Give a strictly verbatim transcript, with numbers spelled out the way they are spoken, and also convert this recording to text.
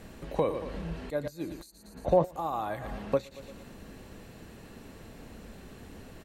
Quote, Gadzooks, quoth I, but